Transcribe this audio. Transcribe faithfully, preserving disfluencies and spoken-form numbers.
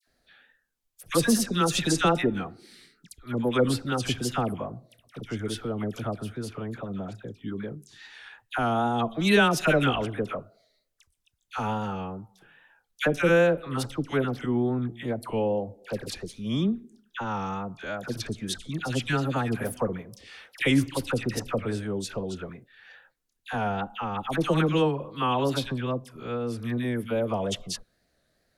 V prosinci sedmnáct šedesát jedna, nebo v lednu sedmnáct šedesát dva, protože Horisová mají pořád ten schizofrenní kalendář v té době, umírá carevna Alžběta. A Petr nastupuje na trůn jako Petr třetí a Petr třetí ruský a začíná zavádět reformy, které v podstatě destabilizují celou zemi. A aby toho nebylo málo, začne dělat změny ve válečnictví.